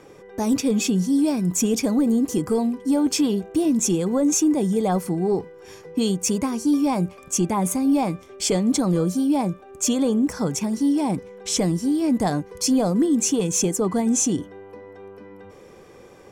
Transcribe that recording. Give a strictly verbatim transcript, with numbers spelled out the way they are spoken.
白城市医院竭诚为您提供优质、便捷、温馨的医疗服务，与吉大医院、吉大三院、省肿瘤医院、吉林口腔医院、省医院等均有密切协作关系。